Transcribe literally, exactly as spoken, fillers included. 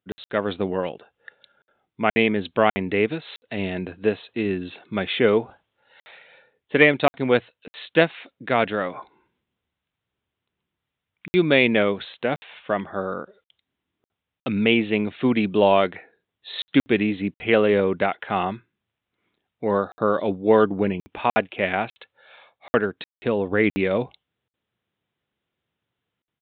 Discovers the World. My name is Brian Davis, and this is my show. Today I'm talking with Steph Gaudreau. You may know Steph from her amazing foodie blog, stupid easy paleo dot com, or her award-winning podcast, Harder to Kill Radio.